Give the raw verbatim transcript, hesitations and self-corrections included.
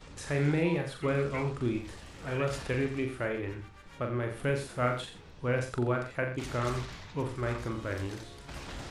I may as well own to it. I was terribly frightened, but my first thoughts were as to what had become of my companions.